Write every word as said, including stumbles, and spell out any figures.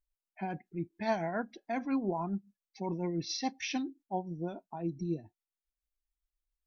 had prepared everyone for the reception of the idea.